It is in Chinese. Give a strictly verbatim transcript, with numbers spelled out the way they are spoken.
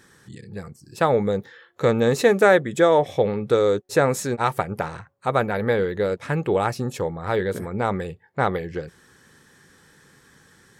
这样子。像我们可能现在比较红的像是阿凡达，阿凡达里面有一个潘朵拉星球嘛，还有一个什么纳美纳美人。